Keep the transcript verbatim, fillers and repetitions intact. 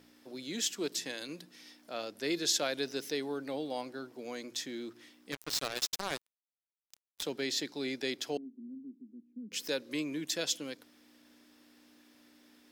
we used to attend, uh, they decided that they were no longer going to emphasize tithing. So basically, they told the members of the church that being New Testament